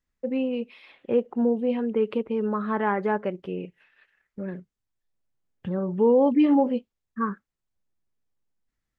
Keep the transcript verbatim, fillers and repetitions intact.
अभी एक मूवी हम देखे थे महाराजा करके। हम्म, वो भी मूवी। हाँ